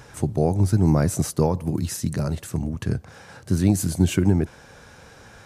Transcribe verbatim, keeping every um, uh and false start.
verborgen sind und meistens dort, wo ich sie gar nicht vermute. Deswegen ist es eine schöne Methode.